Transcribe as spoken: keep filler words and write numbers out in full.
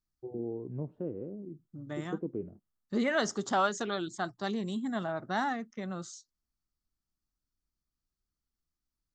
O no sé, ¿eh? ¿Tú qué Vea. te opinas? Pues yo no he escuchado eso, lo del salto alienígena, la verdad, es que nos